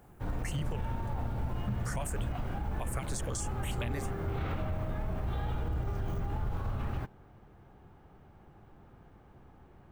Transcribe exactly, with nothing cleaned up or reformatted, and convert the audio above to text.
people, profit og faktisk også planet.